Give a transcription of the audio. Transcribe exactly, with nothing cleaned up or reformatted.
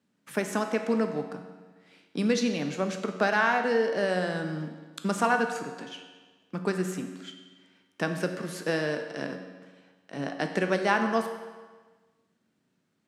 refeição até pôr na boca. Imaginemos, vamos preparar uh, uma salada de frutas, uma coisa simples. Estamos a, a, a, a, a trabalhar no nosso